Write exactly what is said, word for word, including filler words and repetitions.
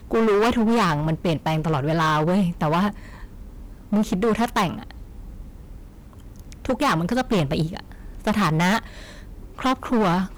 กูรู้ว่าทุกอย่างมันเปลี่ยนแปลงตลอดเวลาเว้ยแต่ว่ามึงคิดดูถ้าแต่งอะทุกอย่างมันก็จะเปลี่ยนไปอีกอะสถานะครอบครัว